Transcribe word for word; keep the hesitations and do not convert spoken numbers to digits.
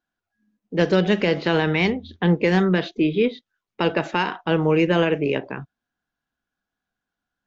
De tots aquests elements en queden vestigis pel que fa al molí de l'Ardiaca.